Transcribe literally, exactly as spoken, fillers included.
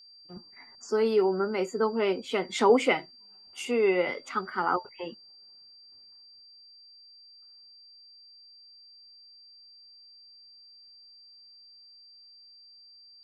所以我们每次都会选首选去唱卡拉 OK。